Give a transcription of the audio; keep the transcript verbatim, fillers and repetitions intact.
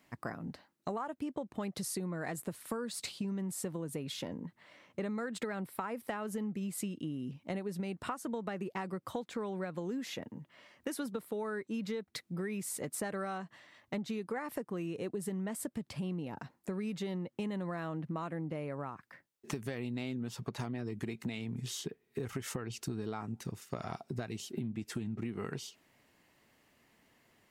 background. A lot of people point to Sumer as the first human civilization. It emerged around five thousand B C E, and it was made possible by the agricultural revolution. This was before Egypt, Greece, et cetera, and geographically it was in Mesopotamia, the region in and around modern-day Iraq. The very name Mesopotamia, the Greek name, is it refers to the land of uh, that is in between rivers.